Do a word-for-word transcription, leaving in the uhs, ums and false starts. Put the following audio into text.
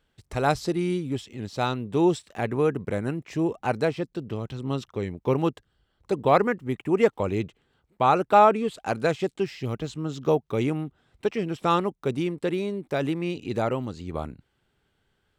تھلاسری، یُس اِنسان دوست ایڈورڈ بریننن چھُ اردہَ شیتھ تہٕ دُہأٹھ منٛز قٲیِم کوٚرمُت، تہٕ گورنمنٹ وکٹوریہ کالج، پالکاڈ، یُس اردہَ شیتھ تہٕ شُہأٹھ منٛز گوٚو قٲیِم تہٕ چھُ ہندوستانُک قٔدیٖم تریٖن تعلیٖمی ادارو منٛز یِوان۔